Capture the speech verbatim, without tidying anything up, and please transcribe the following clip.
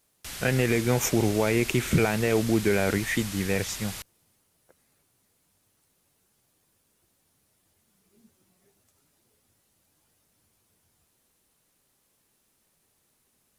Un élégant fourvoyé qui flânait au bout de la rue fit diversion.